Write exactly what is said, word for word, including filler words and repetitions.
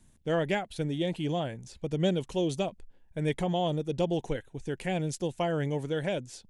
There are gaps in the Yankee lines, but the men have closed up, and they come on at the double quick with their cannon still firing over their heads.